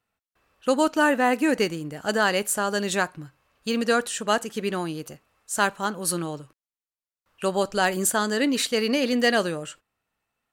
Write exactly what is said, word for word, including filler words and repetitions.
Robotlar vergi ödediğinde adalet sağlanacak mı? yirmi dört Şubat iki bin on yedi. Sarpan Uzunoğlu. Robotlar insanların işlerini elinden alıyor.